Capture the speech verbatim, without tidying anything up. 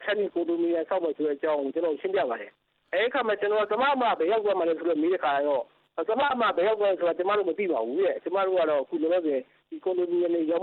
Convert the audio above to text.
ဆက်ပြီးကိုလိုမီယာဆောက်မယ်ဆိုတဲ့အကြောင်းကိုကျွန်တော်ရှင်းပြပါတယ်အဲခါမှာကျွန်တော်ကမမဘယ်ရောက်သွားမှလဲဆိုတော့မိတဲ့ခါရောကမမဘယ်ရောက်သွားဆိုတော့ကျွန်တော်တို့မသိပါဘူးရဲ့ကျွန်တော်တို့ကတော့အခုလောလောဆယ်ဒီကိုလိုမီယာနဲ့